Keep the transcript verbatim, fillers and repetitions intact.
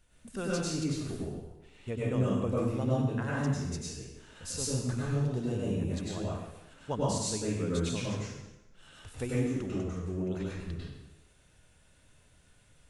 Thirty years before, he had known both in London and in Italy a certain Colonel Delaney and his wife, once Lady Rose Chantry, the favourite daughter of Lord Lackington.